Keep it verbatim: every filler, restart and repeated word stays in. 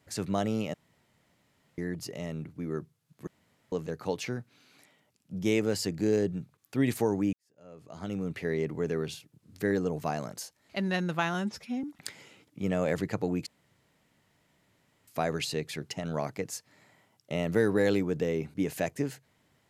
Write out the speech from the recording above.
of money and beards, and we were of their culture, gave us a good three to four weeks of a honeymoon period where there was very little violence. And then the violence came? You know, every couple of weeks, five or six or ten rockets, and very rarely would they be effective.